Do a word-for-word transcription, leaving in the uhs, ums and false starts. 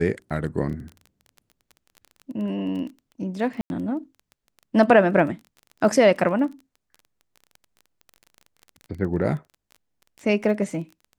de argón? Mm, hidrógeno, ¿no? No, espérame, espérame. ¿Óxido de carbono? ¿Estás segura? Sí, creo que sí.